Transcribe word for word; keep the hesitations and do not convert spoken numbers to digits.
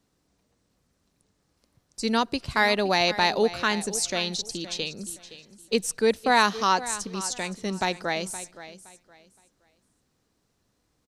Do not be carried away by all kinds of strange teachings. It's good for our hearts to be strengthened by grace.